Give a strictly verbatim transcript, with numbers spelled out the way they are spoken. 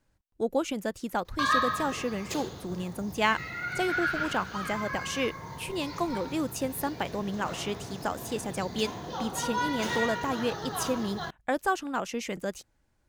我国选择提早退休的教师人数逐年增加。教育部副部长黄家和表示，去年共有六千三百多名老师提早卸下教鞭，比前一年多了大约一千名，而造成老师选择提